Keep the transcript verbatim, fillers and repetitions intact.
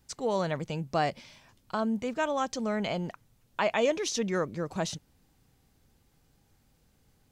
school and everything, but um, they've got a lot to learn. And I, I understood your your question.